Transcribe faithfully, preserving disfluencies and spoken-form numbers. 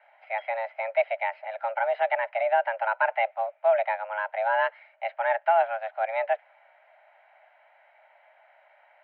investigaciones científicas. El compromiso que han adquirido tanto la parte pública como la privada es poner todos los descubrimientos